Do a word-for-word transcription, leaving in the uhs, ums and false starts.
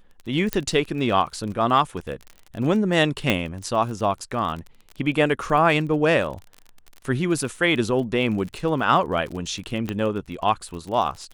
The youth had taken the ox and gone off with it, and when the man came and saw his ox gone, he began to cry and bewail, for he was afraid his old dame would kill him outright when she came to know that the ox was lost.